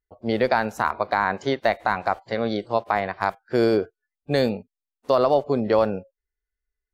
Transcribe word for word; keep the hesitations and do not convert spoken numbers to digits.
มีด้วยกันสามประการที่แตกต่างกับเทคโนโลยีทั่วไปนะครับคือหนึ่งตัวระบบหุ่นยนต์